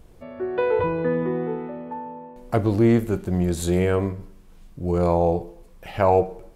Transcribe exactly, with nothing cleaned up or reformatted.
I believe that the museum will help